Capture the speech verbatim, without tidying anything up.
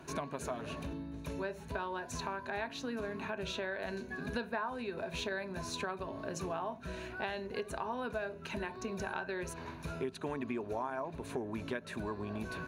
C'est un passage. With Bell Let's Talk, I actually learned how to share and the value of sharing the struggle as well. And it's all about connecting to others. It's going to be a while before we get to where we need to